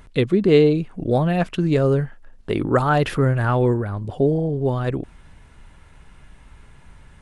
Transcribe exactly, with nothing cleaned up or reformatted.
Every day, one after the other, they ride for an hour around the whole wide world.